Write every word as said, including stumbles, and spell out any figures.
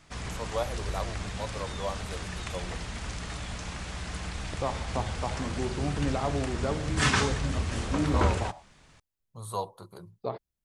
قصاد واحد وبيلعبوا بالمضرب اللي هو عامل زي الطاوله. صح صح صح مظبوط، وممكن يلعبوا دولي اللي هو اتنين ارجنتين ورا اه بعض. بالظبط كده. صح.